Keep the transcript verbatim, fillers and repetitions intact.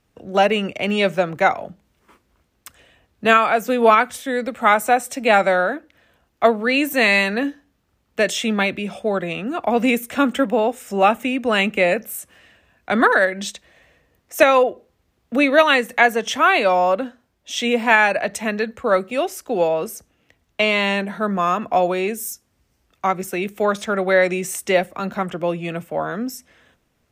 letting any of them go. Now, as we walked through the process together, a reason that she might be hoarding all these comfortable, fluffy blankets emerged. So we realized as a child, she had attended parochial schools, and her mom always, obviously, forced her to wear these stiff, uncomfortable uniforms.